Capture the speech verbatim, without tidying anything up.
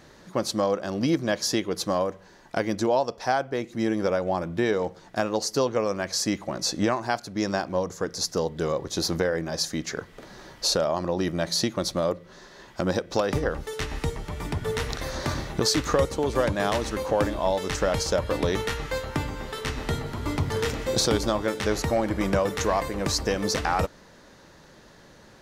sequence mode and leave next sequence mode, I can do all the pad bay commuting that I want to do, and it'll still go to the next sequence. You don't have to be in that mode for it to still do it, which is a very nice feature. So I'm going to leave next sequence mode. I'm going to hit play here. You'll see Pro Tools right now is recording all the tracks separately. So there's, no, there's going to be no dropping of stems out of